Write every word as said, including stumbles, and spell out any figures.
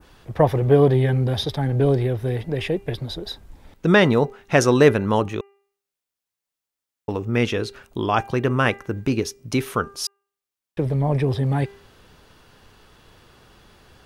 the profitability and the sustainability of their, their sheep businesses. The manual has eleven modules of measures likely to make the biggest difference. Of the modules we make